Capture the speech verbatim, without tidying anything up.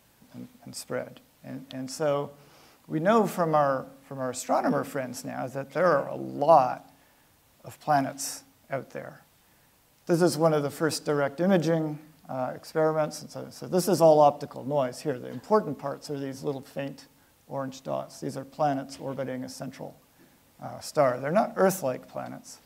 and, and spread. And, and so we know from our, from our astronomer friends now that there are a lot of planets out there. This is one of the first direct imaging uh, experiments. And so, so this is all optical noise here. The important parts are these little faint orange dots. These are planets orbiting a central uh, star. They're not Earth-like planets.